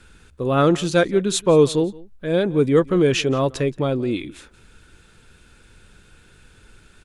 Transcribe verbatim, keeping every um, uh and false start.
The lounge is at your disposal, and with your permission I'll take my leave.